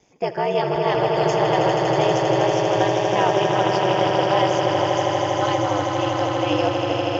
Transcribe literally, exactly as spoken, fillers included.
Te Kaia mõlemad osalevad täiesti võistkonnas hea võimalus võidelda päästjatest. Maailma liidu play-offi.